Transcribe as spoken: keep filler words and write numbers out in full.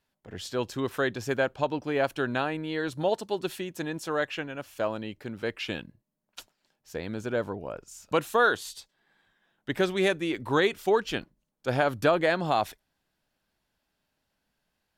but are still too afraid to say that publicly after nine years, multiple defeats, an insurrection, and a felony conviction. Same as it ever was. But first, because we had the great fortune to have Doug Emhoff